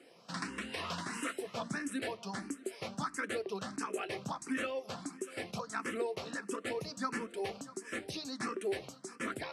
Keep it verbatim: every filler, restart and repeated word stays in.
Mapenzi moto, paka joto, tawale kwa pilo. Tonya flow, ile mtoto livyo moto, chini joto.